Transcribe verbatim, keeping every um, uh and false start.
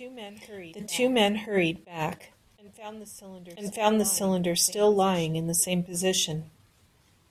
two men hurried the two men hurried back and found the cylinder and found the cylinder still lying in the same position.